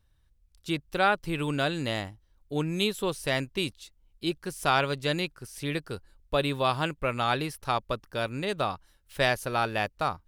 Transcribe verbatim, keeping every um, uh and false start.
चित्रा थिरुन्नल नै उन्नी सौ सैंती च इक सार्वजनिक सिड़क परिवहन प्रणाली स्थापत करने दा फैसला लैता।